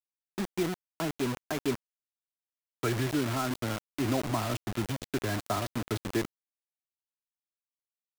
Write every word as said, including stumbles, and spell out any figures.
igen og igen og igen. Og i virkeligheden har han så enormt meget som bevis, da han starter som præsident.